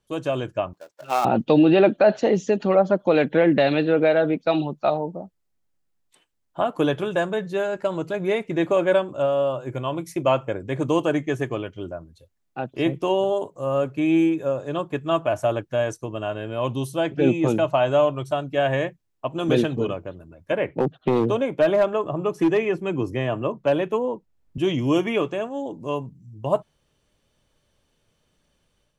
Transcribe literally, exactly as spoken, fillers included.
स्वचालित काम करता है। हाँ, तो मुझे लगता है अच्छा इससे थोड़ा सा कोलेटरल डैमेज वगैरह भी कम होता होगा। हाँ, कोलेटरल डैमेज का मतलब ये है कि देखो, अगर हम इकोनॉमिक्स की बात करें, देखो दो तरीके से कोलेटरल डैमेज है। अच्छा एक तो अच्छा। अ, कि यू नो कितना पैसा लगता है इसको बनाने में, और दूसरा कि बिल्कुल। इसका फायदा और नुकसान क्या है अपना मिशन बिल्कुल। पूरा करने में। करेक्ट। ओके। तो नहीं, पहले हम लोग हम लोग सीधे ही इसमें घुस गए हैं। हम लोग पहले तो जो यूएवी होते हैं वो अ, बहुत